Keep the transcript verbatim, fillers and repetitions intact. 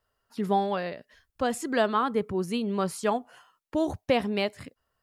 qu'ils vont euh, possiblement déposer une motion pour permettre